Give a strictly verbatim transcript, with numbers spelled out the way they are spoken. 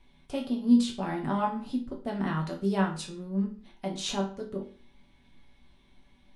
Taking each by an arm, he put them out of the anteroom and shut the door.